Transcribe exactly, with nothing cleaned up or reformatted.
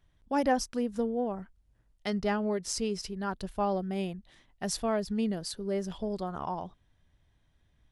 Why dost leave the war? And downward ceased he not to fall amain, as far as Minos, who lays a hold on all.